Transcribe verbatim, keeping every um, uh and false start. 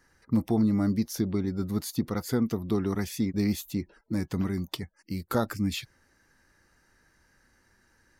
Мы помним, амбиции были до двадцати процентов долю России довести на этом рынке. И как, значит,